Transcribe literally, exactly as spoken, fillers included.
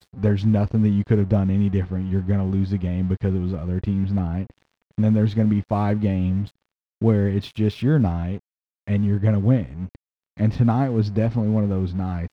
there's nothing that you could have done any different. You're going to lose a game because it was the other team's night. And then there's going to be five games where it's just your night and you're going to win. And tonight was definitely one of those nights.